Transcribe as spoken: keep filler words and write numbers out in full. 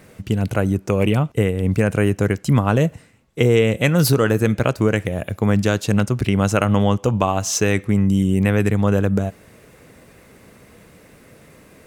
in piena traiettoria e in piena traiettoria ottimale. E, e non solo le temperature che, come già accennato prima, saranno molto basse, quindi ne vedremo delle belle.